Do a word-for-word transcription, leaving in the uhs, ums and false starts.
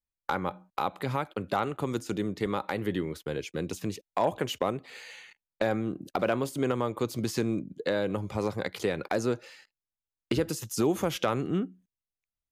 einmal abgehakt und dann kommen wir zu dem Thema Einwilligungsmanagement. Das finde ich auch ganz spannend. Ähm, aber da musst du mir noch mal kurz ein bisschen äh, noch ein paar Sachen erklären. Also ich habe das jetzt so verstanden,